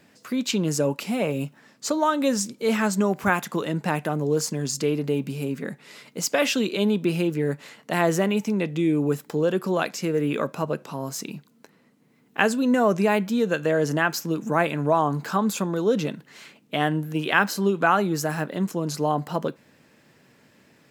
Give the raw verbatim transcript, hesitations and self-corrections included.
Preaching is okay, so long as it has no practical impact on the listener's day-to-day behavior, especially any behavior that has anything to do with political activity or public policy. As we know, the idea that there is an absolute right and wrong comes from religion, and the absolute values that have influenced law and public